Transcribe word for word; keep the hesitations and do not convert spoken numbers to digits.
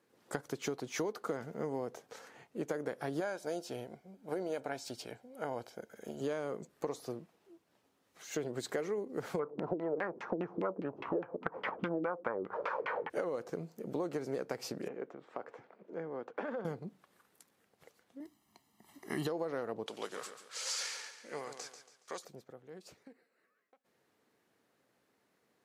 как-то что-то четко, вот, и так далее. А я, знаете, вы меня простите, вот, я просто что-нибудь скажу, вот, вот, блогер из меня так себе, это факт, вот. Я уважаю работу блогеров, вот, просто не справляюсь.